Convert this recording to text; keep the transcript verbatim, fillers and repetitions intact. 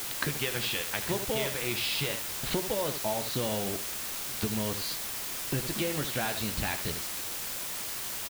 could give a shit. I could football, give a shit. Football is also the most, it's a game where strategy and tactics